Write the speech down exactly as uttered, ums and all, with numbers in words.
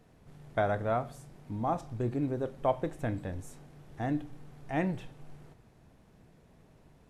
Paragraphs must begin with a topic sentence and end